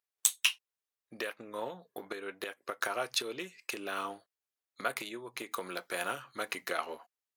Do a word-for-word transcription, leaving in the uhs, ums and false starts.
Dek ngo obedo dek pa kaka acholi ki lao ma kiyubo ki i kom lapena ma kigako.